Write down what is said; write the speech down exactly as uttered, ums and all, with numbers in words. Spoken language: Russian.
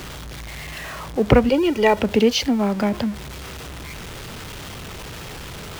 управление для поперечного агата